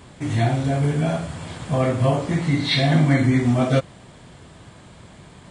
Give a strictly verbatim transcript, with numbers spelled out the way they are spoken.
ध्यान लगेगा और भौतिक इच्छाएं में भी मदद